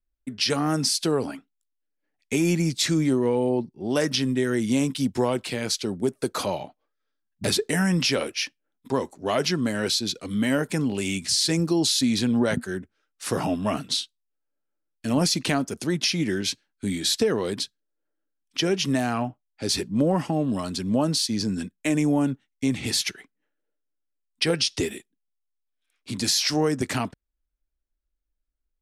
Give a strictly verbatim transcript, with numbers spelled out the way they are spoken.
John Sterling, eighty-two-year-old legendary Yankee broadcaster with the call, as Aaron Judge broke Roger Maris's American League single-season record for home runs. And unless you count the three cheaters who use steroids, Judge now has hit more home runs in one season than anyone in history. Judge did it. He destroyed the competition.